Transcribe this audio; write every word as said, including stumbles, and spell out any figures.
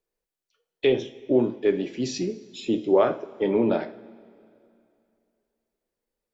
És un edifici situat en un hac.